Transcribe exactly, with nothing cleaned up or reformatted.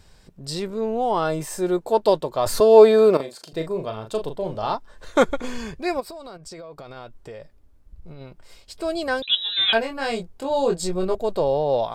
自分を愛することとかそういうのに尽きていくんかな。ちょっと飛んだでもそうなん違うかなって、うん、人に何かされないと自分のことを